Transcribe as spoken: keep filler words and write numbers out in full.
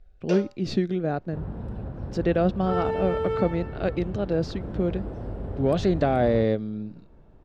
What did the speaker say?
ry i cykelverdenen. Så det er da også meget rart at, at komme ind og ændre deres syn på det. Du er også en, der, øh,